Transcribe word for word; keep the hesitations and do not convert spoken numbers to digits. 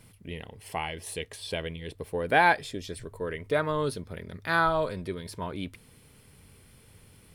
you know, five, six, seven years before that, she was just recording demos and putting them out and doing small E Ps.